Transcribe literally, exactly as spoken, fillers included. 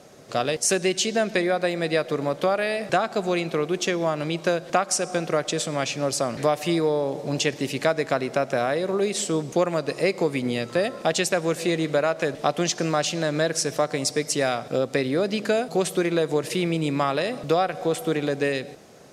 cale, să decidă în perioada imediat următoare dacă vor introduce o anumită taxă pentru accesul mașinilor sau nu. Va fi o, un certificat de calitate a aerului sub formă de ecoviniete. Acestea vor fi eliberate atunci când mașinile merg să facă inspecția uh, periodică. Costurile vor fi minimale, doar costurile de